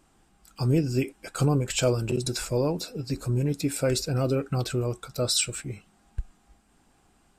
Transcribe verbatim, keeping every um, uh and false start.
Amid the economic challenges that followed, the community faced another natural catastrophe.